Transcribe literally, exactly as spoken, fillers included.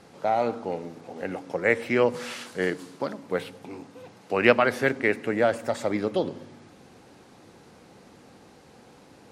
Con, con, en los colegios, eh, bueno, pues podría parecer que esto ya está sabido todo.